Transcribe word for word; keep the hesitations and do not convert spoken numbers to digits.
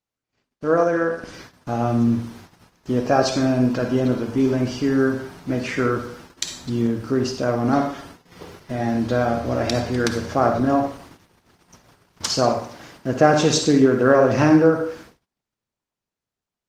earlier. Um, the attachment at the end of the V-link here, make sure you grease that one up. And uh, what I have here is a five mil. So it attaches to your derailleur hanger.